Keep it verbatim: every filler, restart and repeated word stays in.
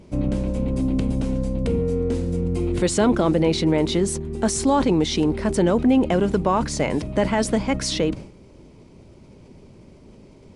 For some combination wrenches, a slotting machine cuts an opening out of the box end that has the hex shape